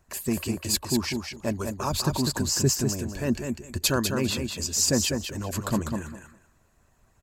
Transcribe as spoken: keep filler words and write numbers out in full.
Thinking is crucial, and when obstacles consistently impend, determination is essential in overcoming them.